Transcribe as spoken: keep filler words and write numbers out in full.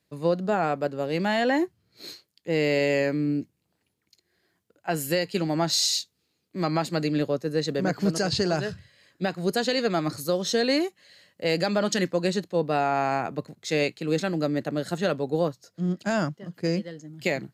עבוד בדברים האלה. אז זה כאילו ממש, ממש מדהים לראות את זה. מהקבוצה שלך. מהקבוצה שלי ומהמחזור שלי. גם בנות שאני פוגשת פה, כשכאילו יש לנו גם את המרחב של הבוגרות. אה, אוקיי. כן.